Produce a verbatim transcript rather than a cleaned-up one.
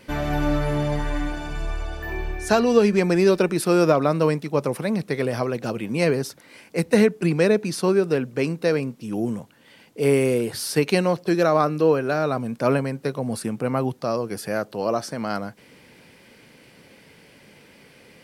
Saludos y bienvenido a otro episodio de Hablando veinticuatro Frames. Este que les habla es Gabriel Nieves. Este es el primer episodio del veinte veintiuno. Eh, sé que no estoy grabando, ¿verdad? Lamentablemente, como siempre me ha gustado que sea toda la semana.